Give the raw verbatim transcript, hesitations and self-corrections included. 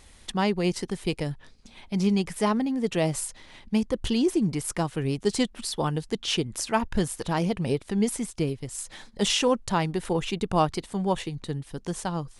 my way to the figure, and in examining the dress, made the pleasing discovery that it was one of the chintz wrappers that I had made for Missus Davis a short time before she departed from Washington for the South.